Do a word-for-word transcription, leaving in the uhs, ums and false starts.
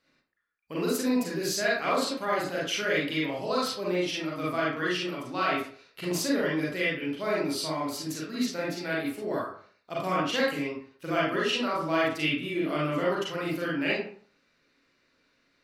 When listening to this set, I was surprised that Trey gave a whole explanation of the vibration of life, considering that they had been playing the song since at least nineteen ninety-four. Upon checking, the vibration of life debuted on November twenty-third,